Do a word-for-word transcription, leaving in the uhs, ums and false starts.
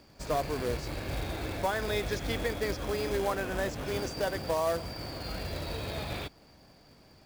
Stop reverse. Finally, just keeping things clean. We wanted a nice clean aesthetic bar.